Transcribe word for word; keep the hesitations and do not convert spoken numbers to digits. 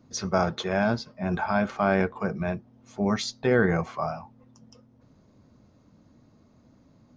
It's about jazz and hi-fi equipment for stereophile.